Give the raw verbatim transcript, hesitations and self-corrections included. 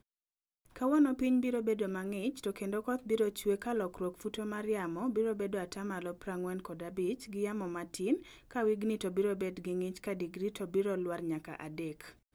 Kawuono piny biro bedo mang'ich to kendo koth biro chwe ka lokruok futo mar yamo biro bedo atamalo prang'wen kod abich gi yamo matin ka wigni to biro bet gi ng'ich ka digri to biro lwar nyaka adek.